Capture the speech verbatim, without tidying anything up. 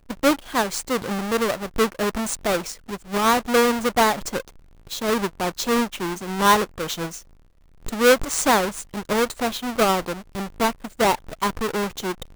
The big house stood in the middle of a big open space, with wide lawns about it, shaded by cherry trees and lilac bushes. Toward the south, an old-fashioned garden, and back of that the apple orchard.